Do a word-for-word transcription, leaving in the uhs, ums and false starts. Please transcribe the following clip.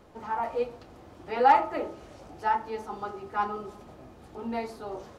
धारा एक बेलायतकै जातीय सम्बन्धी कानुन उन्नाइस सौ